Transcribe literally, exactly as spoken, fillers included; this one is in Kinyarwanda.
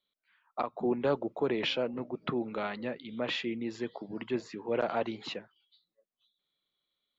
akunda gukoresha no gutunganya imashini ze ku buryo zihora ari nshya